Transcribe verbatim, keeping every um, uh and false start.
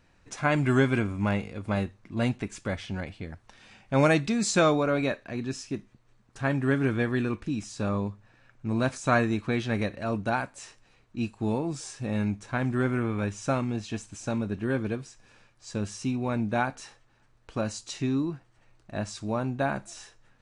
time derivative of my of my length expression right here. And when I do so, what do I get? I just get time derivative of every little piece. So on the left side of the equation, I get L dot equals, and time derivative of my sum is just the sum of the derivatives. So C one dot plus two S one dot